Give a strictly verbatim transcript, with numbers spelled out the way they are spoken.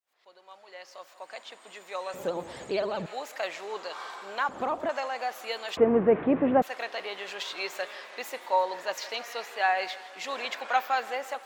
Quando uma mulher sofre qualquer tipo de violação e ela busca ajuda, na própria delegacia nós temos equipes da Secretaria de Justiça, psicólogos, assistentes sociais, jurídico para fazer esse acompanhamento.